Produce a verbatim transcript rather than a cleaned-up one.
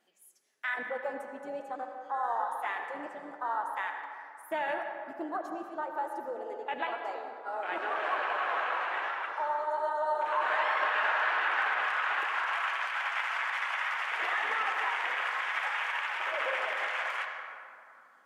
And we're going to be doing it on a par sound, doing it on an R sound. So, you can watch me if you like first of all, and then you can I'd like to. All right. Oh.